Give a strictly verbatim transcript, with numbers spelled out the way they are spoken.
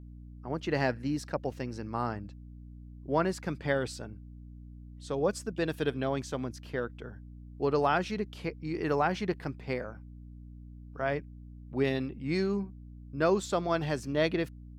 I want you to have these couple things in mind. One is comparison. So what's the benefit of knowing someone's character? Well, it allows you to it allows you to compare, right? When you know someone has negative